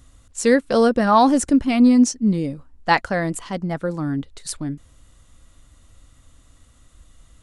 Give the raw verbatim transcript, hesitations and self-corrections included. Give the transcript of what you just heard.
Sir Philip and all his companions knew that Clarence had never learned to swim.